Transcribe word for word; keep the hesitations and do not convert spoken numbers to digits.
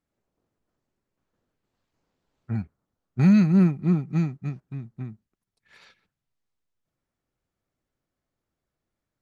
うん。うんうんうんうんうんうんうん。